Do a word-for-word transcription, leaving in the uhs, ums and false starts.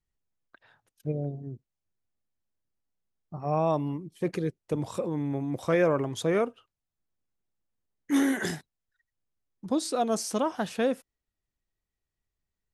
ف- اه م- فكرة مخ... م- مخير ولا مسير؟ بص انا الصراحة شايف